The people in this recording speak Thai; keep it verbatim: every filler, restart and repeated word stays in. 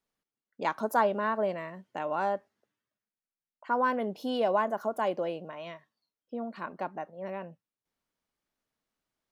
อยากเข้าใจมากเลยนะแต่ว่าถ้าว่านเป็นพี่อะว่านจะเข้าใจตัวเองไหมอะพี่ต้องถามกลับแบบนี้แล้วกัน